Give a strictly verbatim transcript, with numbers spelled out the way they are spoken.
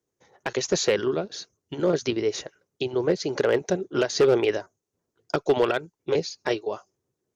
Aquestes cèl·lules no es divideixen i només incrementen la seva mida, acumulant més aigua.